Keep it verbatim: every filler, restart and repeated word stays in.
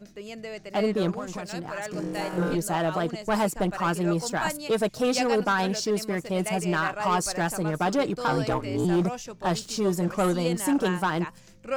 I think the important question to ask is what you said of like what has been causing me stress. If occasionally buying shoes for your kids has not caused stress in your budget, you probably don't need a shoes and clothing sinking fund.